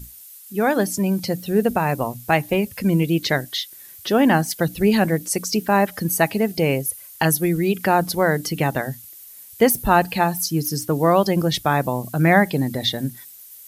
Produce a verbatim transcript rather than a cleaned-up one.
You're listening to Through the Bible by Faith Community Church. Join us for three hundred sixty-five consecutive days as we read God's Word together. This podcast uses the World English Bible, American Edition,